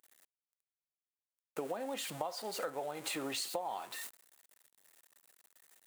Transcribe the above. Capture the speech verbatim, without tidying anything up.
The way in which muscles are going to respond